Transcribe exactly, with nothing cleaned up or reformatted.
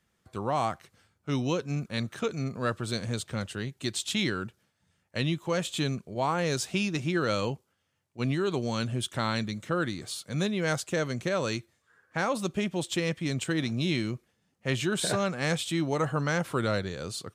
The Rock, who wouldn't and couldn't represent his country, gets cheered, and you question, why is he the hero when you're the one who's kind and courteous? And then you ask Kevin Kelly, how's the people's champion treating you? Has your son asked you what a hermaphrodite is?